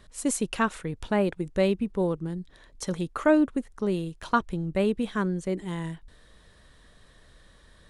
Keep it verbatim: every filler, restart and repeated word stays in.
Sissy Caffrey played with baby Boardman till he crowed with glee, clapping baby hands in air.